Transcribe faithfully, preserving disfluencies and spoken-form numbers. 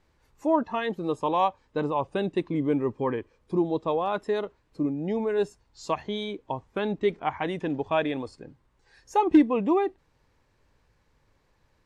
Four times in the salah that has authentically been reported through mutawatir, through numerous sahih, authentic ahadith in Bukhari and Muslim. Some people do it